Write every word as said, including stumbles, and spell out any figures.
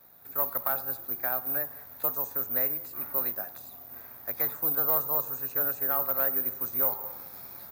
prou capaç d'explicar-ne tots els seus mèrits i qualitats. Aquells fundadors de l'Associació Nacional de Radiodifusió,